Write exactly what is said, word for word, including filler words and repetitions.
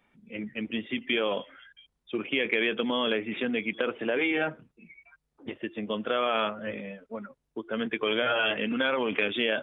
en, en principio surgía que había tomado la decisión de quitarse la vida. Este se encontraba, eh, bueno, justamente colgada en un árbol que había,